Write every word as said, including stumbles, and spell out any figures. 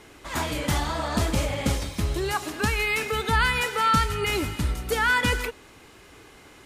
الحبيب غايب عني تارك